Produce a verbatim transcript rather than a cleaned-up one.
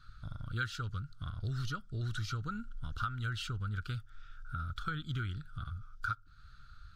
어, 열 시 오 분 어, 오후죠. 오후 두 시 오 분 어, 밤 열 시 오 분 이렇게 어, 토요일 일요일 어, 각